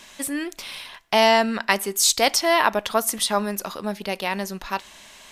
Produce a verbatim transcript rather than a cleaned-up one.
ähm, als jetzt Städte, aber trotzdem schauen wir uns auch immer wieder gerne so ein paar